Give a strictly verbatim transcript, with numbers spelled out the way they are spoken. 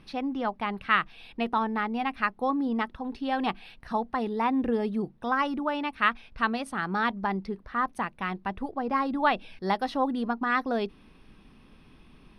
เช่นเดียวกันค่ะในตอนนั้นเนี่ยนะคะก็มีนักท่องเที่ยวเนี่ยเขาไปแล่นเรืออยู่ใกล้ด้วยนะคะทำให้สามารถบันทึกภาพจากการปะทุไว้ได้ด้วยและก็โชคดีมากๆเลย